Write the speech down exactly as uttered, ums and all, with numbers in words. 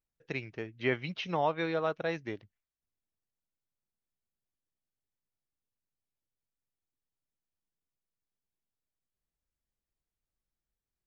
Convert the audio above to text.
trinta. Dia vinte e nove eu ia lá atrás dele.